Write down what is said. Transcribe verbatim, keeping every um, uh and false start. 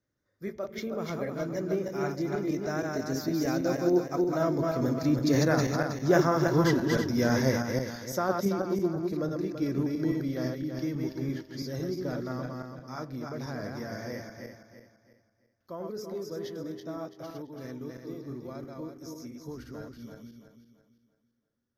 विपक्षी महागठबंधन ने आरजेडी नेता तेजस्वी यादव को अपना मुख्यमंत्री चेहरा यहां घोषित कर दिया है। साथ ही उप मुख्यमंत्री के रूप में वीआईपी के मुकेश सहनी का नाम आगे बढ़ाया गया है। कांग्रेस के वरिष्ठ नेता अशोक गहलोत ने गुरुवार को इसकी घोषणा की।